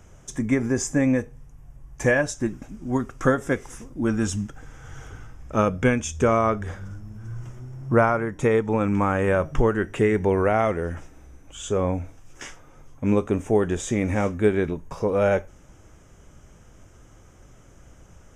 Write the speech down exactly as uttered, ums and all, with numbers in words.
To give this thing a test. It worked perfect with this uh, bench dog router table and my uh, Porter cable router, so I'm looking forward to seeing how good it'll collect.